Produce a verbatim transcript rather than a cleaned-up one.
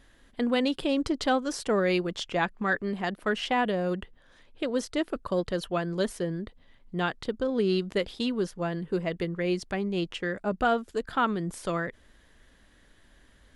And when he came to tell the story which Jack Martin had foreshadowed, it was difficult, as one listened, not to believe that he was one who had been raised by nature above the common sort.